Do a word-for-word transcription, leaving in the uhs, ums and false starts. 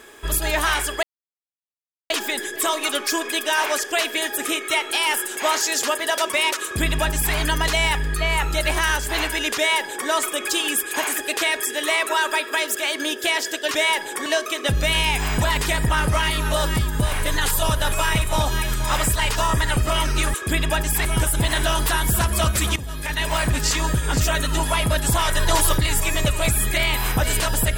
Tell you the truth, nigga, I was craving to hit that ass. Rushes rubbing up my back, pretty body sitting on my lap. Lap, getting high, really, really bad. Lost the keys, had to take a cab to the lab. While I write rhymes, getting me cash, took a bad look in the bag where I kept my rhyme book. Then I saw the Bible. I was like, oh man, I wronged you. Pretty body sick, cause it's been a long time since I've talked to you. Can I work with you? I'm trying to do right, but it's hard to do. So please give me the grace to stand. I'll just couple seconds.